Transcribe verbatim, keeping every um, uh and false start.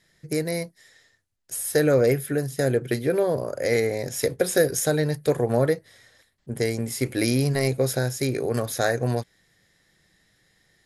tiene, se lo ve influenciable, pero yo no, eh, siempre se salen estos rumores de indisciplina y cosas así, uno sabe cómo